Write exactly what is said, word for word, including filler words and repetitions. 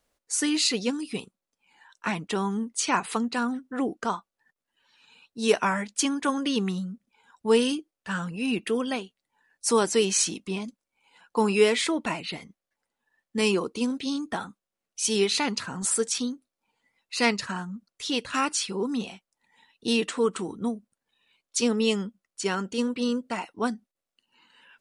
虽是应允，暗中恰封章入告，一而京中吏民为党狱诸类，作罪洗编，共约数百人，内有丁宾等，系擅长私亲，擅长替他求免，易处主怒，竟命将丁宾逮问。